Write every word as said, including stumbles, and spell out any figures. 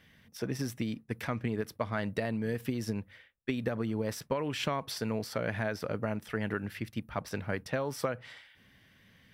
So this is the, the company that's behind Dan Murphy's and B W S bottle shops, and also has around three hundred fifty pubs and hotels. So